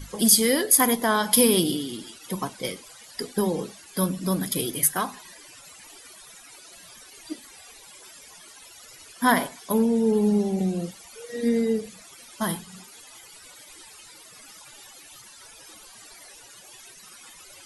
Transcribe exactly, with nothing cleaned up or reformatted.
移住された経緯とかってどどうどどんな経緯ですか？はい。おー。へー。はい。